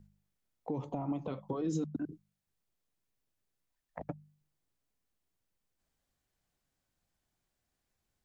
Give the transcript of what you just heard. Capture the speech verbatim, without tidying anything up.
cortar muita coisa, né?